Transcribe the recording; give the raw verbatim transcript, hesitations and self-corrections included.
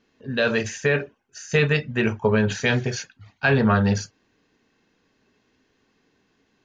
la de ser sede de los comerciantes alemanes.